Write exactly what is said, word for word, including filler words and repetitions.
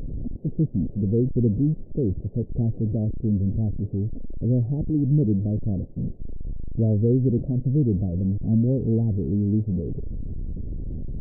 sufficient to devote but a brief space to such Catholic doctrines and practices as are happily admitted by Protestants, while those that are controverted by them are more elaborately elucidated.